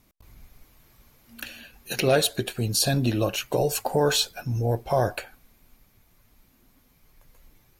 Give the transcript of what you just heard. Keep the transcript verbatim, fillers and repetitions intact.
It lies between Sandy Lodge Golf Course and Moore Park.